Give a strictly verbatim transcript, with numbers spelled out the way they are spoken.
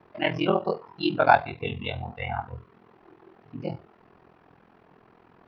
Net zero. तो तीन प्रकार के फेल्ट ब्लेम होते हैं यहाँ पे, ठीक है।